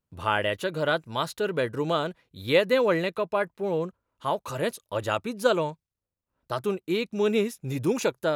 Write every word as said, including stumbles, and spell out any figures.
भाड्याच्या घरांत मास्टर बॅडरूमांत येदें व्हडलें कपाट पळोवन हांव खरेंच अजापीत जालों. तातूंत एक मनीस न्हिदूंक शकता.